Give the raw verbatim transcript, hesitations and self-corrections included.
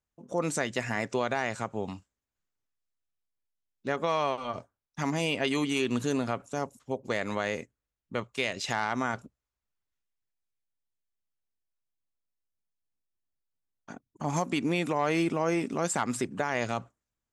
คนใส่จะหายตัวได้ครับผมแล้วก็ทำให้อายุยืนขึ้นครับถ้าพกแหวนไว้แบบแก่ช้ามากพอฮอบบิทนี่ร้อยร้อยร้อยสามสิบได้ครับ